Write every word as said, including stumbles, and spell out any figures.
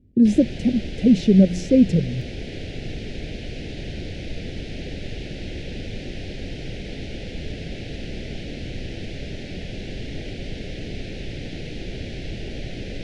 It is the temptation of Satan.